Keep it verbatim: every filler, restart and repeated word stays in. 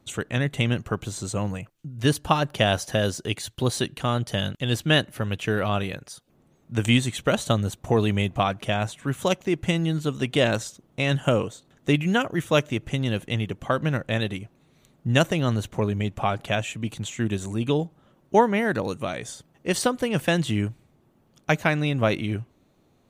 for entertainment purposes only. This podcast has explicit content and is meant for a mature audience. The views expressed on this poorly made podcast reflect the opinions of the guest and host. They do not reflect the opinion of any department or entity. Nothing on this poorly made podcast should be construed as legal or marital advice. If something offends you, I kindly invite you